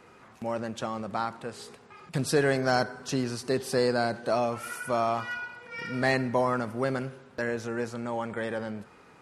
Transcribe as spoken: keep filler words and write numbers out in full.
more than John the Baptist, considering that Jesus did say that of uh, men born of women, there is arisen no one greater than